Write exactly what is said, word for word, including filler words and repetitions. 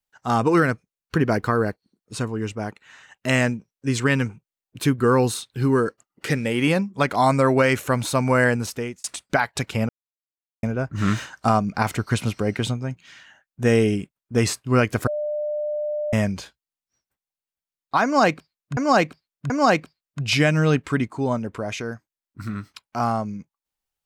Uh, but we were in a pretty bad car wreck several years back. And these random two girls who were Canadian, like on their way from somewhere in the States back to Canada, Canada mm-hmm. um, after Christmas break or something. They they were like the first. And I'm like, I'm like, I'm like generally pretty cool under pressure. Mm-hmm. Um,